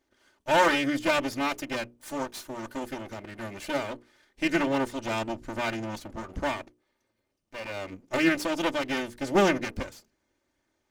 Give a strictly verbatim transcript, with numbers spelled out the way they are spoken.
Ari, whose job is not to get forks for Cofield and Company during the show, he did a wonderful job of providing the most important prop. But um, are you insulted if I give, because Willie would get pissed.